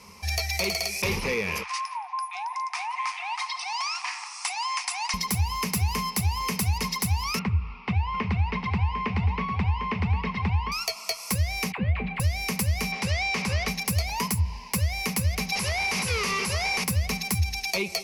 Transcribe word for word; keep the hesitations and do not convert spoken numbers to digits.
A K N